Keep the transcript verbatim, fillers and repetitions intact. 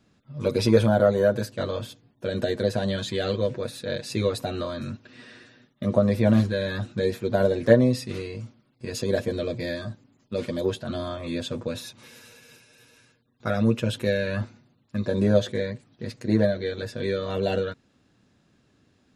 Lo que sí que es una realidad es que a los treinta y tres años y algo, pues eh, sigo estando en, en condiciones de, de disfrutar del tenis y, y de seguir haciendo lo que, lo que me gusta, ¿no? Y eso, pues, para muchos que entendidos que, que escriben o que les he oído hablar durante